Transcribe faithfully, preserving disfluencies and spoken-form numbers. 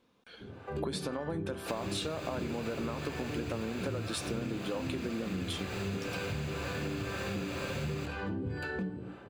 Questa nuova interfaccia ha rimodernato completamente la gestione dei giochi e degli amici.